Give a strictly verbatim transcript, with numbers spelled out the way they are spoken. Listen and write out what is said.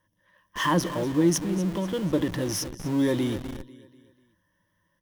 has always been important, but it has really